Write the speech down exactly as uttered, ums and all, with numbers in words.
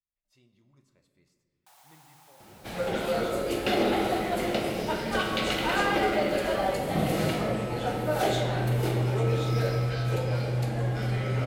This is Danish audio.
til en juletræsfest. Men vi får...